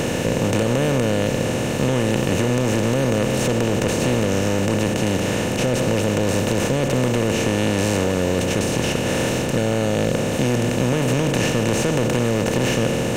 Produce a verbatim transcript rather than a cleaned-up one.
для мене, ну і йому від мене все було постійно, в будь-який час можна було зателефонувати, ми, до речі, і зізвонювалися частіше. І ми внутрішньо для себе прийняли таке рішення,